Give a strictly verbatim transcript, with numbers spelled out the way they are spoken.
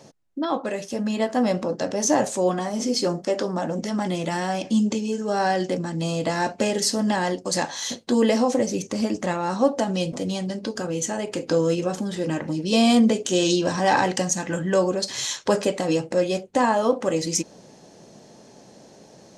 No, pero es que mira, también ponte a pensar, fue una decisión que tomaron de manera individual, de manera personal, o sea, tú les ofreciste el trabajo también teniendo en tu cabeza de que todo iba a funcionar muy bien, de que ibas a alcanzar los logros, pues que te habías proyectado, por eso hiciste